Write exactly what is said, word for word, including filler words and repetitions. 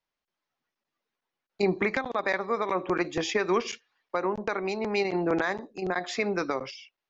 Impliquen la pèrdua de l'autorització d'ús per un termini mínim d'un any i màxim de dos.